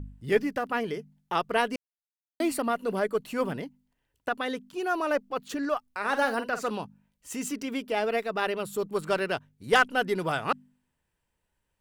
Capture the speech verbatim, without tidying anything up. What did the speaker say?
यदि तपाईँले अपराधीलाई नै समात्नु भएको थियो भने तपाईँले किन मलाई पछिल्लो आधा घन्टासम्म सिसिटिभी क्यामेराका बारेमा सोधपुछ गरेर यातना दिनुभयो, हँ?